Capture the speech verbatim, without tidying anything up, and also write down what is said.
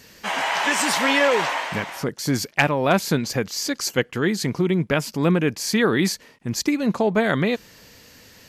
This is for you. Netflix's Adolescence had six victories, including Best Limited Series, and Stephen Colbert may have